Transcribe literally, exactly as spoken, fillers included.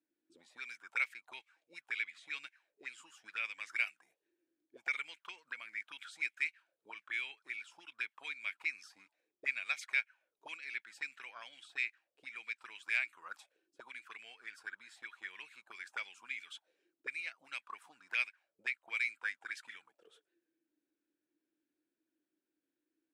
Situaciones de tráfico y televisión en su ciudad más grande. El terremoto de magnitud siete golpeó el sur de Point Mackenzie, en Alaska, con el epicentro a once kilómetros de Anchorage, según informó el Servicio Geológico de Estados Unidos. Tenía una profundidad de cuarenta y tres kilómetros.